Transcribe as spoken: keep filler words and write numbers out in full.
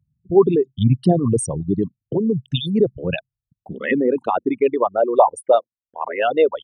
ബോട്ടില് ഇരിക്കാനുള്ള സൗകര്യം ഒന്നും തീരെ പോരാ. കുറെ നേരം കാത്തിരിക്കേണ്ടി വന്നാലുള്ള അവസ്ഥ പറയാനേ വയ്യ.